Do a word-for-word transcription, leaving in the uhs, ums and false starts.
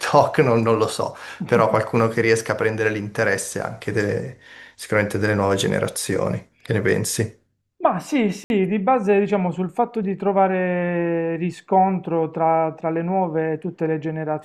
TikTok, non, non lo so, però qualcuno che riesca a prendere l'interesse anche delle, sicuramente delle nuove generazioni. Che ne pensi? Ma sì, sì, di base diciamo sul fatto di trovare riscontro tra, tra le nuove e tutte le generazioni.